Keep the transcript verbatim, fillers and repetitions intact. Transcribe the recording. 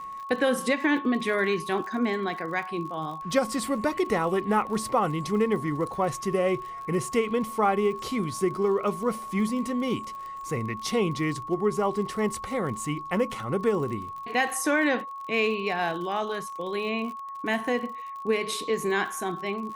But those different majorities don't come in like a wrecking ball. Justice Rebecca Dowlett not responding to an interview request today. In a statement Friday, accused Ziegler of refusing to meet, saying the changes will result in transparency and accountability. That's sort of a uh, lawless bullying method, which is not something